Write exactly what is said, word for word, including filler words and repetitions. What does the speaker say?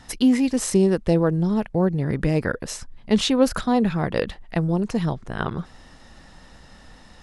It's easy to see that they were not ordinary beggars, and she was kind-hearted and wanted to help them.